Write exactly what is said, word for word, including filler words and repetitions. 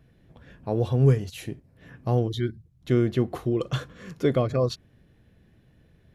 然后我很委屈，然后我就就就哭了。最搞笑的是，